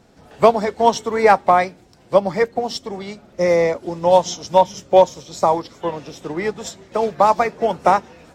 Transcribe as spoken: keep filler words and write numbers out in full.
Vamos reconstruir a P A I, vamos reconstruir é, o nosso, os nossos postos de saúde que foram destruídos. Então o B A vai contar